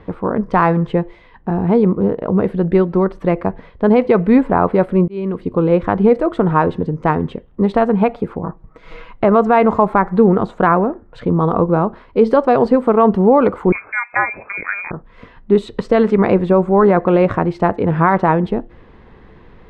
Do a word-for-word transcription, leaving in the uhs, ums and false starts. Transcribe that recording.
voor een tuintje. Uh, he, je, om even dat beeld door te trekken. Dan heeft jouw buurvrouw of jouw vriendin of je collega, die heeft ook zo'n huis met een tuintje. En er staat een hekje voor. En wat wij nogal vaak doen als vrouwen, misschien mannen ook wel, is dat wij ons heel verantwoordelijk voelen. Dus stel het je maar even zo voor, jouw collega die staat in haar tuintje.